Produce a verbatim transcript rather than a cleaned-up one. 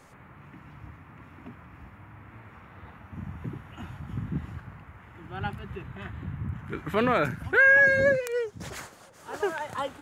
Mana betul? Mana?